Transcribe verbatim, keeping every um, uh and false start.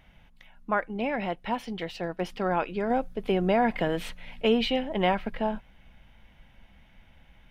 Martinair had passenger service throughout Europe, the Americas, Asia, and Africa.